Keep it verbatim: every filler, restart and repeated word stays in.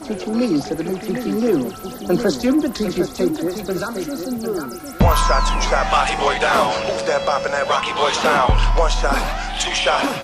Teaching me instead of me teaching you, and presume the teacher's teacher is presumptuous and rude. One shot, two shot, body boy down. Who's that bopping that Rocky Boy sound? One shot, two shot.